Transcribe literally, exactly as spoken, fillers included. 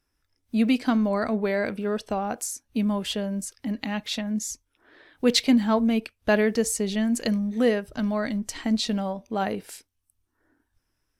You become more aware of your thoughts, emotions, and actions, which can help make better decisions and live a more intentional life.